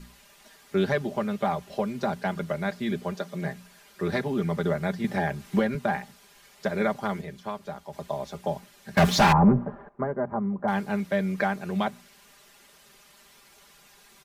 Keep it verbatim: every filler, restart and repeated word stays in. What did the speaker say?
หรือให้บุคคลดังกล่าวพ้นจากการปฏิบัติหน้าที่หรือพ้นจากตำแหน่งหรือให้ผู้อื่นมาปฏิบัติหน้าที่แทนเว้นแต่จะได้รับความเห็นชอบจากกกต.ซะก่อนนะครับสามไม่กระทำการอันเป็นการอนุมัติ